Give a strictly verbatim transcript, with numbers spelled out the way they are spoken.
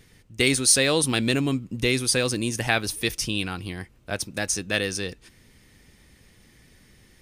Days with sales, my minimum days with sales it needs to have is fifteen on here. That's that's it. That is it.